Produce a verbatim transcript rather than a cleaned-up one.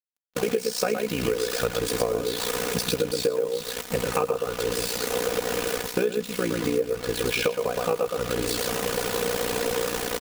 The biggest safety risk hunters pose is to themselves and other hunters. thirty-three deer hunters were shot by other hunters